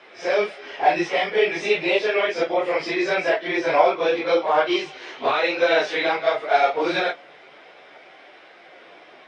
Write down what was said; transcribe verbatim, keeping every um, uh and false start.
And this campaign received nationwide support from citizens, activists and all political parties, barring the Sri Lanka uh, Pohojana